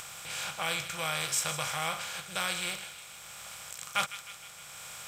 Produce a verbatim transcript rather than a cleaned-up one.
aitwaye Sabaha, naye